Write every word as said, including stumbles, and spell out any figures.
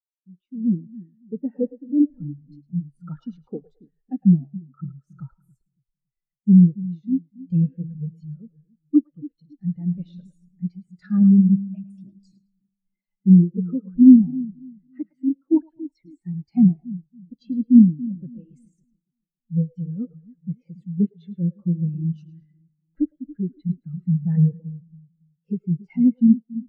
ensuring that the hopes of employment in the Scottish court of May Queen of Scots. The musician, David Rizzio, was gifted and ambitious, and his timing was excellent. The musical Queen Mary had three courtiers who sang tenor, but she was in need of a bass. Rizzio, with his rich vocal range, quickly proved himself invaluable. His intelligence,